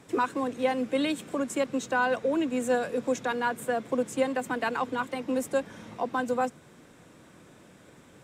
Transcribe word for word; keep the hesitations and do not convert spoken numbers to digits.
machen und ihren billig produzierten Stahl ohne diese Ökostandards äh, produzieren, dass man dann auch nachdenken müsste, ob man sowas